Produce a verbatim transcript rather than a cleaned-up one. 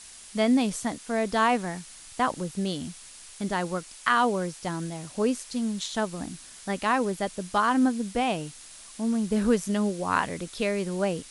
Then they sent for a diver. That was me. And I worked hours down there, hoisting and shoveling, like I was at the bottom of the bay, only there was no water to carry the weight.